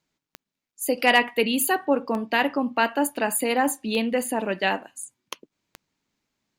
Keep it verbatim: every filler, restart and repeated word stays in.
Se caracteriza por contar con patas traseras bien desarrolladas.